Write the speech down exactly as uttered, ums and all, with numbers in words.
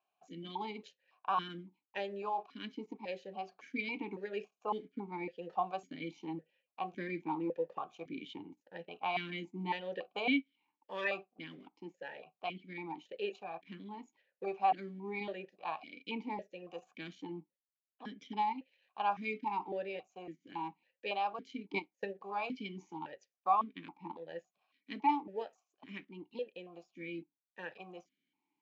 and knowledge. Um, and your participation has created a really thought-provoking conversation and very valuable contributions. I think A I has nailed it there. I now want to say thank you very much to each of our panelists. We've had a really uh, interesting discussion today, and I hope our audience has uh, been able to get some great insights from our panelists about what's happening in industry uh, in this